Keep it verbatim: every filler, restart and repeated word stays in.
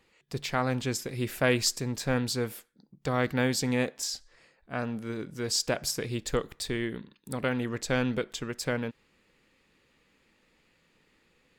the challenges that he faced in terms of diagnosing it and the, the steps that he took to not only return, but to return in